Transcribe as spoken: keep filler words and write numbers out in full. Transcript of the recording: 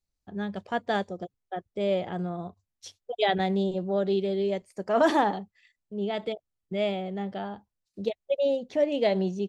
なんかパターとか使って、あの、ちっこい穴にボール入れるやつとかは苦手で、なんか逆に距離が短